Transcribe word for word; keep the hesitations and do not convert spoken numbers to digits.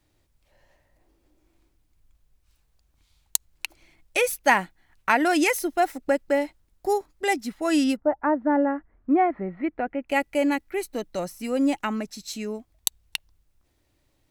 Ista alo Yesu ƒe fukpekpe, ku kple dziƒoyiyi ƒe azã la nye vevitɔ kekeake na kristotɔ siwo nye ametsitsiwo.